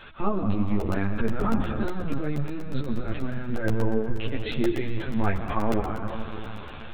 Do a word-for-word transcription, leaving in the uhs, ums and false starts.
Following you landed unfound by means of that land I will get you into my power.